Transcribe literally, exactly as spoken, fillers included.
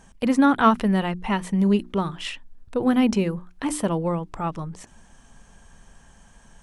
It is not often that I pass Nuit Blanche, but when I do, I settle world problems.